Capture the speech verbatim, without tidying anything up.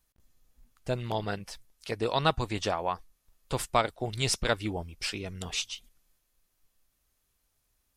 Ten moment, kiedy ona powiedziała, to w parku nie sprawiło mi przyjemności.